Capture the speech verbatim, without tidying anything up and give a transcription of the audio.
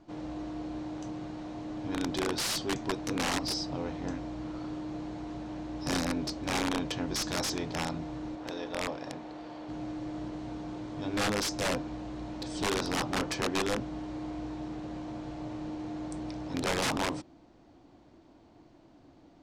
I'm going to do a sweep with the mouse over here. And now I'm going to turn viscosity down really low, and you'll notice that the fluid is a lot more turbulent and there are a lot more